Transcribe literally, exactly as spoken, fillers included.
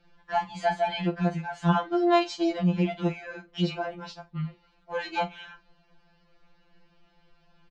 がんに刺される数がさんぶんのいち程度に減るという記事がありました。うん、これで